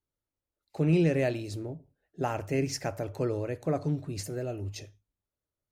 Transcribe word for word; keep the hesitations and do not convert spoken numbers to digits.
Con il realismo, l'arte riscatta il colore con la conquista della luce.